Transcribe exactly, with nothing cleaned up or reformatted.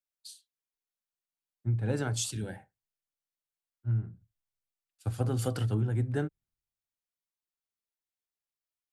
انت لازم هتشتري واحد. امم ففضل فتره طويله جدا.